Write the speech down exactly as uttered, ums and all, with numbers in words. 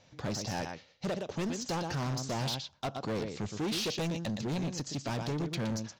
price tag. Hit up quince dot com slash upgrade for free shipping and three sixty-five day returns